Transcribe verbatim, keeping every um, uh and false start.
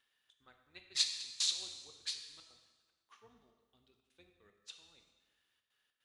Magnificent inside works of man crumble under the finger of time.